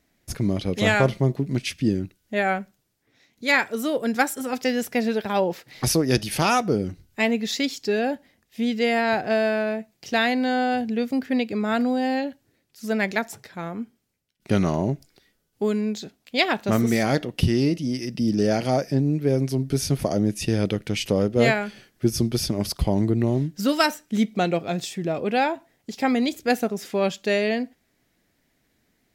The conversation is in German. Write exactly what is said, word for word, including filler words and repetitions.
gemacht hat. Da ja. konnte man gut mitspielen. Ja. Ja, so, und was ist auf der Diskette drauf? Ach so, ja, die Farbe. Eine Geschichte, wie der äh, kleine Löwenkönig Emanuel zu seiner Glatze kam. Genau. Und ja, das Man ist merkt, okay, die, die LehrerInnen werden so ein bisschen, vor allem jetzt hier Herr Doktor Stolberg, ja. wird so ein bisschen aufs Korn genommen. Sowas liebt man doch als Schüler, oder? Ich kann mir nichts Besseres vorstellen.